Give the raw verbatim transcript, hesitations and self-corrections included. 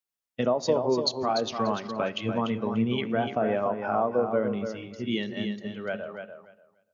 It also, it also holds prize drawings, drawings by Giovanni Bellini, Raphael, Paolo Veronese, Titian, and Tintoretto.